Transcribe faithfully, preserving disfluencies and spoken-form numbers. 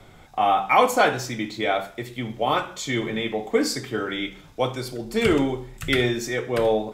Uh, outside the C B T F, if you want to enable quiz security, what this will do is it will